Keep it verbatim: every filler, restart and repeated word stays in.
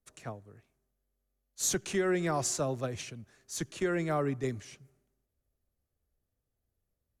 of Calvary, securing our salvation, securing our redemption.